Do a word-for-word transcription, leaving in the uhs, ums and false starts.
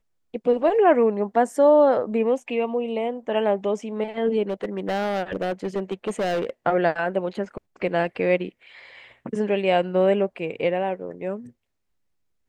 Y pues bueno, la reunión pasó, vimos que iba muy lento, eran las dos y media y no terminaba, ¿verdad? Yo sentí que se hab- hablaban de muchas cosas que nada que ver y pues en realidad no de lo que era la reunión.